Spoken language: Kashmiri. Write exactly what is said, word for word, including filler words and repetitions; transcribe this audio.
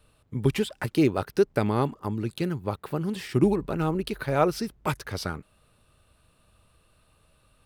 بہٕ چھس اکے وقتہٕ تمام عملہ کٮ۪ن وقفن ہنٛد شیڈول بناونہٕ کہ خیال سۭتۍ پتھ كھسان۔